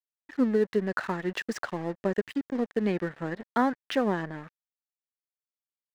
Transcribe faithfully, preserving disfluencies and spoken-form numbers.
who lived in the cottage was called by the people of the neighborhood Aunt Joanna.